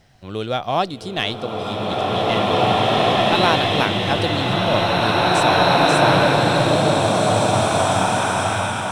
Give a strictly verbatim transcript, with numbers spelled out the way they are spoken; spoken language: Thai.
ผมรู้ว่าอ๋ออยู่ที่ไหนตรงนี้อยู่ตรงนี้แน่ถ้าลานหลังๆครับจะมีทั้งหมดหนึ่ง สอง สาม